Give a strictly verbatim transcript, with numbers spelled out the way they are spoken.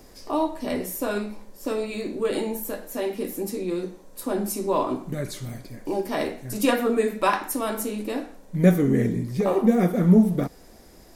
Okay, so so you were in Saint Kitts until you were twenty-one? That's right, yeah. Okay. Yeah. Did you ever move back to Antigua? Never really. Yeah, oh. No, I moved back.